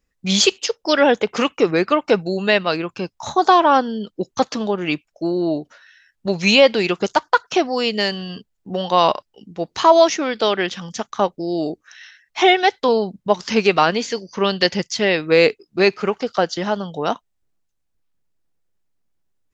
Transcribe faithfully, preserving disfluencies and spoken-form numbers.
미식 축구를 할 때 그렇게 왜 그렇게 몸에 막 이렇게 커다란 옷 같은 거를 입고 뭐 위에도 이렇게 딱딱해 보이는 뭔가 뭐 파워 숄더를 장착하고 헬멧도 막 되게 많이 쓰고 그런데 대체 왜, 왜 그렇게까지 하는 거야?